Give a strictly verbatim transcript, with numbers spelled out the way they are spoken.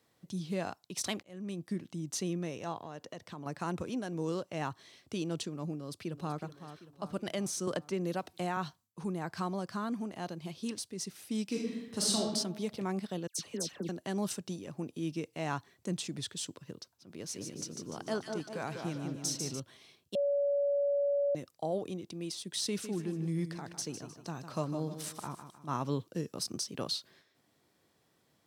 de her ekstremt almengyldige temaer, og at, at Kamala Khan på en eller anden måde er det enogtyvende århundredes Peter Parker. Peter Parker. Og på den anden side, at det netop er, hun er Kamala Khan, hun er den her helt specifikke person, som virkelig mange kan relatere til, blandt andet fordi, at hun ikke er den typiske superhelt, som vi har set indtil videre. Alt det gør hende til og en af de mest succesfulde nye karakterer, der er kommet fra Marvel, øh, og sådan set også